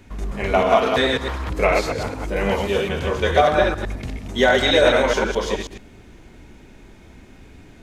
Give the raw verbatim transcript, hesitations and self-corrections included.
En la parte trasera tenemos diez metros de cable y aquí le daremos el posible.